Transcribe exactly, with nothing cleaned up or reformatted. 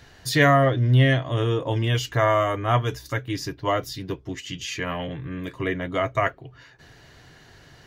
Rosja nie omieszka nawet w takiej sytuacji dopuścić się kolejnego ataku.